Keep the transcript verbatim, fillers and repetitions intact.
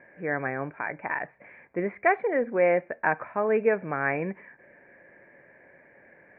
here on my own podcast. The discussion is with a colleague of mine